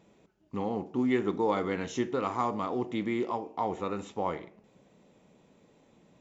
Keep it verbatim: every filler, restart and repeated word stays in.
No, two years ago I when I shifted the house, my old T V all all of a sudden spoil.